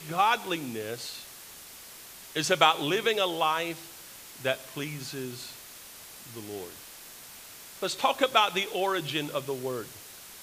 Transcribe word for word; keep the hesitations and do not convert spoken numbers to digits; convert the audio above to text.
Godliness is about living a life that pleases the Lord. Let's talk about the origin of the word.